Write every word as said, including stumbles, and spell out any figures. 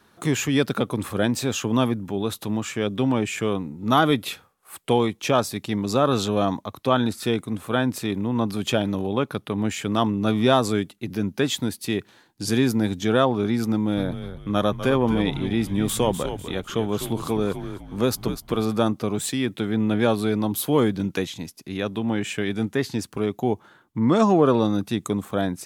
Дякую, що є така конференція, що вона відбулась, тому що я думаю, що навіть в той час, в який ми зараз живемо, актуальність цієї конференції ну, надзвичайно велика, тому що нам нав'язують ідентичності з різних джерел, різними наративами і різні особи. Якщо ви слухали виступ президента Росії, то він нав'язує нам свою ідентичність. І я думаю, що ідентичність, про яку ми говорили на тій конференції,